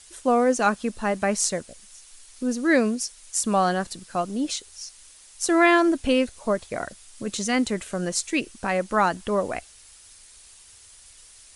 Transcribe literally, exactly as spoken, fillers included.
The floor was occupied by servants, whose rooms, small enough to be called niches, surround the paved courtyard, which is entered from the street by a broad doorway.